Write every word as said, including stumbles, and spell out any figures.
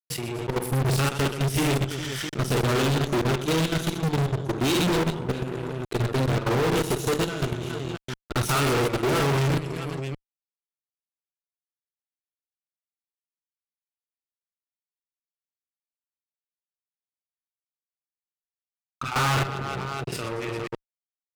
si profundizaste al principio, no sé, cuál es el primer que así como ocurrido, que no tenga errores, etcétera, y lanzarlo de calidad, obviamente. Ah, eso, obviamente.